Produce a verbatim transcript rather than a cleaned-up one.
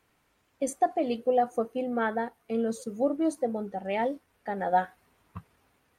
Esta película fue filmada en los suburbios de Montreal, Canadá.